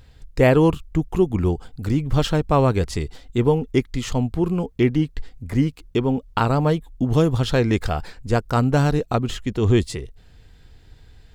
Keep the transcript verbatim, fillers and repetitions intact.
তেরোর টুকরোগুলো গ্রীক ভাষায় পাওয়া গেছে এবং একটি সম্পূর্ণ এডিক্ট গ্রীক এবং আরামাইক উভয় ভাষায় লেখা, যা কান্দাহারে আবিষ্কৃত হয়েছে।